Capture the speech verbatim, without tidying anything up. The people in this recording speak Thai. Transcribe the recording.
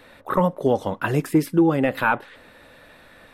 ครอบครัวของอเล็กซิสด้วยนะครับ